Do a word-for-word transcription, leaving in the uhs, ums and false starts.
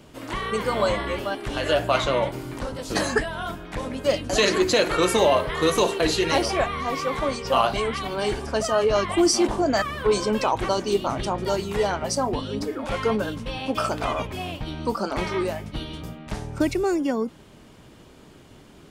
你跟我也没关系。还在发烧，是吧？对，这这咳嗽咳嗽还是那还是还是后遗症，啊、没有什么特效药。呼吸困难，我已经找不到地方，找不到医院了。像我们这种的，根本不可能，不可能住院。何之梦有。